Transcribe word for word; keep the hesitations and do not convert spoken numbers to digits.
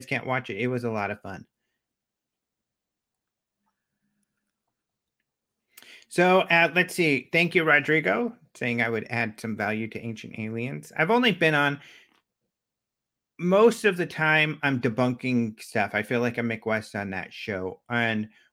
can't watch it. It was a lot of fun. So uh, let's see. Thank you, Rodrigo, saying I would add some value to Ancient Aliens. I've only been on most of the time. I'm debunking stuff. I feel like a Mick West on that show. And